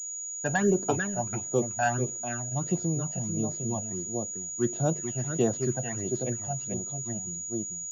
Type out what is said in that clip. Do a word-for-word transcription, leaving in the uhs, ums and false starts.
The man looked up from his book and, and noticing nothing unusual, returned his gaze to the page and continued reading.